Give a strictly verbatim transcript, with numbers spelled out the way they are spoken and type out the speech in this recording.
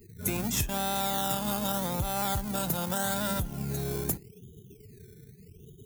این شب به همه